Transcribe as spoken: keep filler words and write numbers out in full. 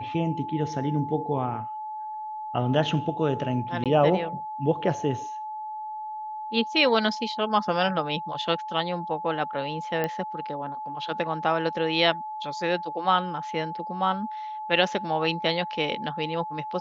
gente, quiero salir un poco a, a donde haya un poco de tranquilidad. ¿Vos, vos qué haces? Y sí, bueno, sí, yo más o menos lo mismo. Yo extraño un poco la provincia a veces porque, bueno, como yo te contaba el otro día, yo soy de Tucumán, nacida en Tucumán, pero hace como veinte años que nos vinimos con mi esposo